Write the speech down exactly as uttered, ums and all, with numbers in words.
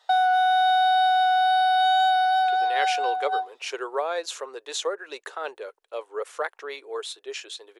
to the national government should arise from the disorderly conduct of refractory or seditious individuals.